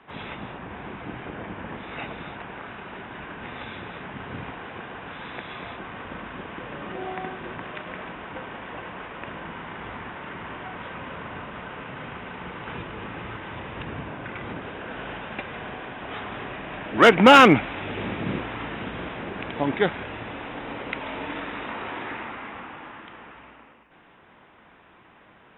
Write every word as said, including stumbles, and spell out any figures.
Red man! Thank you.